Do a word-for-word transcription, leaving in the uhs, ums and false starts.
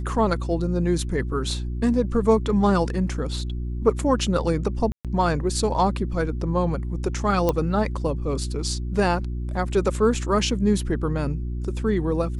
chronicled in the newspapers and had provoked a mild interest. But fortunately, the public mind was so occupied at the moment with the trial of a nightclub hostess that, after the first rush of newspapermen, the three were left